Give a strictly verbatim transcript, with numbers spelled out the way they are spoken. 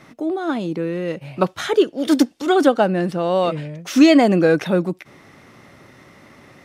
꼬마 아이를 네. 막 팔이 우두둑 부러져 가면서 네. 구해내는 거예요, 결국.